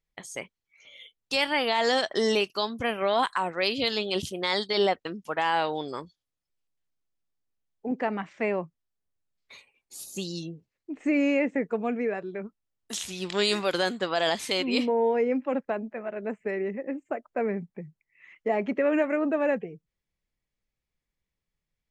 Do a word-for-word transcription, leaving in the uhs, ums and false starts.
Ya sé. ¿Qué regalo le compra Ross a Rachel en el final de la temporada uno? Un camafeo. Sí, Sí, ese, ¿cómo olvidarlo? sí, muy importante para la serie. Muy importante para la serie, exactamente. Ya, aquí te va una pregunta para ti.